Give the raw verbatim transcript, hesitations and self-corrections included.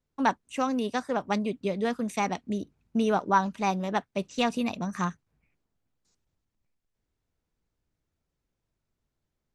แบบช่วงนี้ก็คือแบบวันหยุดเยอะด้วยคุณแฟร์แบบมีมีแบบวางแพลนไว้แบบไปเที่ยวที่ไหนบ้างคะ